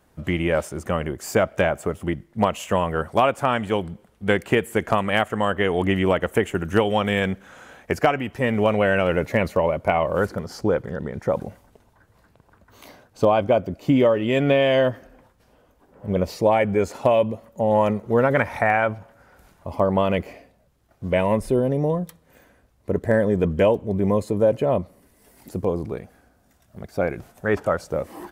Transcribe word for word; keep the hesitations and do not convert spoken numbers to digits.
B D S is going to accept that, so it's going to be much stronger. A lot of times you'll the kits that come aftermarket will give you like a fixture to drill one in. It's got to be pinned one way or another to transfer all that power, or it's going to slip and you're going to be in trouble. So I've got the key already in there. I'm going to slide this hub on. We're not going to have a harmonic balancer anymore, but apparently the belt will do most of that job, supposedly. I'm excited. Race car stuff.